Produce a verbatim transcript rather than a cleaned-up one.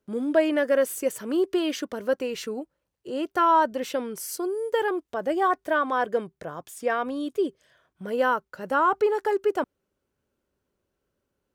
मुम्बैनगरस्य समीपेषु पर्वतेषु एतादृशं सुन्दरं पदयात्रामार्गं प्राप्स्यामि इति मया कदापि न कल्पितम्।